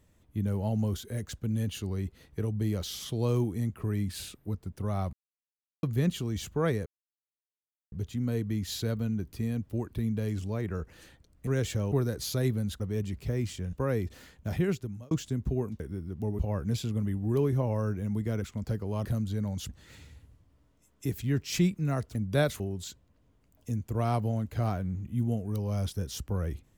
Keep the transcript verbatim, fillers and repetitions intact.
you know, almost exponentially. It'll be a slow increase with the Thrive. Eventually spray it, but you may be seven to ten, fourteen days later, threshold where that savings of education sprays. Now, here's the most important part, and this is going to be really hard, and we got it's going to take a lot. Comes in on if you're cheating our and that's in Thrive on Cotton, you won't realize that spray.